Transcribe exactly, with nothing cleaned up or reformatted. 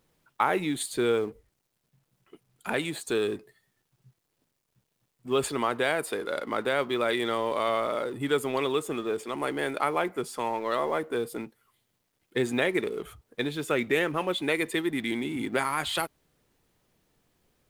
I used to, I used to listen to my dad say that. My dad would be like, you know, uh, he doesn't want to listen to this. And I'm like, man, I like this song, or I like this. And it's negative. And it's just like, damn, how much negativity do you need? I shot